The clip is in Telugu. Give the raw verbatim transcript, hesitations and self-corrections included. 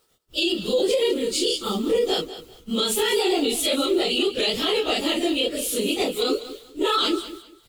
ఈ భోజనం రుచి అమృతం. మసాలాల మిశ్రమం మరియు ప్రధాన పదార్థం యొక్క సున్నితత్వం నా